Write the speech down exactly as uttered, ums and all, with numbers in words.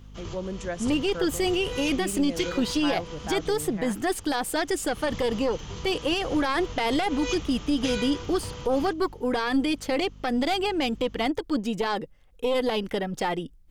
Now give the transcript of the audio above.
मिगी तुसेंगी एह् दस्सने च खुशी ऐ जे तुस बिजनेस क्लासा च सफर करगे ओ ते एह् उड़ान पैह्ले बुक कीती गेदी उस ओवरबुक उड़ान दे छड़े पंदरें गै मिंटें परैंत्त पुज्जी जाग। एयरलाइन कर्मचारी